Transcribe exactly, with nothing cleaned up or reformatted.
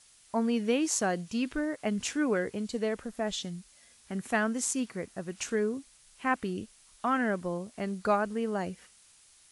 only they saw deeper and truer into their profession, and found the secret of a true, happy, honorable, and godly life.